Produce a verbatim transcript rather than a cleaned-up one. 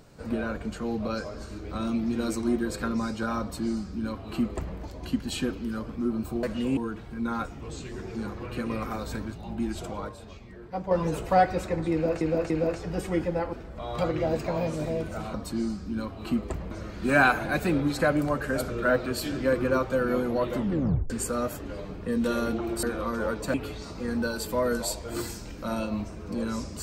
get out of control, but um, you know, as a leader, it's kind of my job to you know keep keep the ship you know moving forward and not you know can't let Ohio State beat us twice. How important is practice going to be this, this, this week and that having guys come in the head? To you know keep, yeah, I think we just got to be more crisp in practice. We got to get out there early, walk through and stuff, and uh, our, our technique. And uh, as far as um, you know.